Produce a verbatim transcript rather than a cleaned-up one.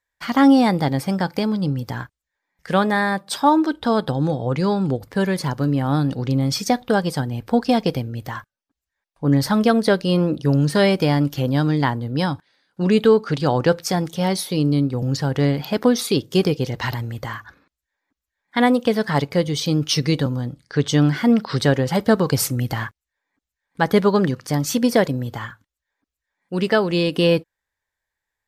사랑해야 한다는 생각 때문입니다. 그러나 처음부터 너무 어려운 목표를 잡으면 우리는 시작도 하기 전에 포기하게 됩니다. 오늘 성경적인 용서에 대한 개념을 나누며 우리도 그리 어렵지 않게 할 수 있는 용서를 해볼 수 있게 되기를 바랍니다. 하나님께서 가르쳐 주신 주기도문 그중 한 구절을 살펴보겠습니다. 마태복음 육 장 십이 절입니다. 우리가 우리에게